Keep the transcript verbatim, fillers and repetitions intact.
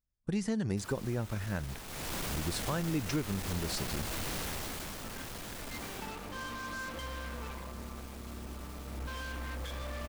But his enemies got the upper hand, and he was finally driven from the city.